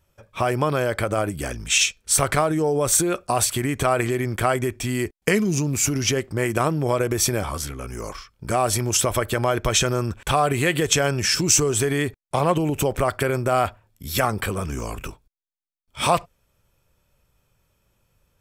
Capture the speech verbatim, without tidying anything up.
Haymana'ya kadar gelmiş. Sakarya Ovası, askeri tarihlerin kaydettiği en uzun sürecek meydan muharebesine hazırlanıyor. Gazi Mustafa Kemal Paşa'nın tarihe geçen şu sözleri Anadolu topraklarında yankılanıyordu. Hat